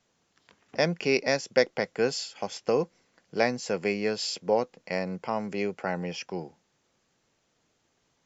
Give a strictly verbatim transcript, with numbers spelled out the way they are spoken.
M K S Backpackers Hostel Land Surveyors Board and Palm View Primary School